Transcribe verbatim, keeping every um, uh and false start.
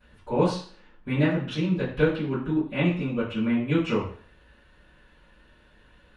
Of course, we never dreamed that Turkey would do anything but remain neutral.